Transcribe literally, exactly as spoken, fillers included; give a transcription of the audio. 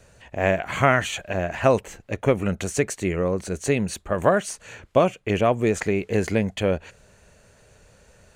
Uh, heart uh, health equivalent to sixty-year-olds. It seems perverse, but it obviously is linked to